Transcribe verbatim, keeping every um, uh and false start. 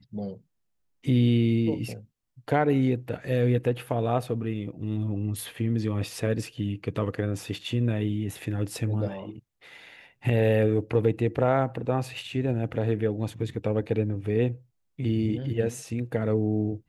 Bom. Pô, E, cara. cara, ia ta- é, eu ia até te falar sobre um- uns filmes e umas séries que, que eu tava querendo assistir, né? E esse final de semana Legal. aí, é, eu aproveitei pra, pra dar uma assistida, né? Pra rever algumas coisas que eu tava querendo ver. E, e Uhum. assim, cara,